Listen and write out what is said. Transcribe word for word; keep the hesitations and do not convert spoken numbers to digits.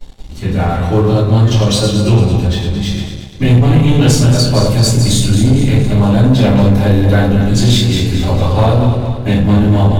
که در خردادماه چهارصد و دو منتشر میشه. مهمان این قسمت از پادکست بیستوری احتمالاً جوان‌ترین رندومپزشکی کتاب حال مهمان ما